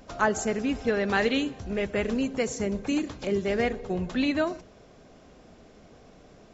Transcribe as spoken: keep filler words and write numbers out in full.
al servicio de Madrid me permite sentir el deber cumplido